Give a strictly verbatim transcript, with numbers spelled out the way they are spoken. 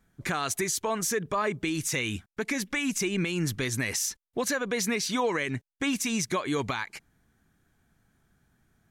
Cast is sponsored by B T, because B T means business. Whatever business you're in, B T's got your back.